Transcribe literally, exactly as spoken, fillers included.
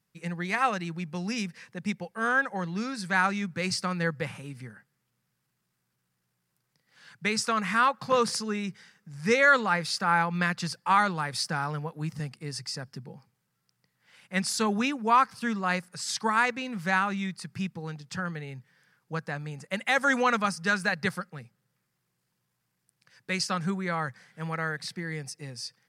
In reality, we believe that people earn or lose value based on their behavior, based on how closely their lifestyle matches our lifestyle and what we think is acceptable. And so we walk through life ascribing value to people and determining what that means. And every one of us does that differently based on who we are and what our experience is.